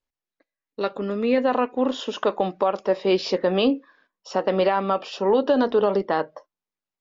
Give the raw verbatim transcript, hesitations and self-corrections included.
L'economia de recursos que comporta fer eixe camí s'ha de mirar amb absoluta naturalitat.